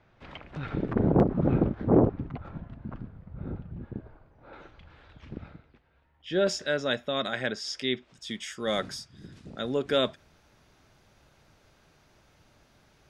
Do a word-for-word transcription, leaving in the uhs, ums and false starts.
Just as I thought I had escaped the two trucks, I look up